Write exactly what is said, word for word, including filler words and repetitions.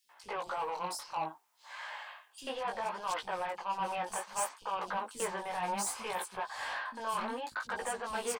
трехголовым псом. И я давно ждала этого момента с восторгом и замиранием сердца, но в миг, когда за моей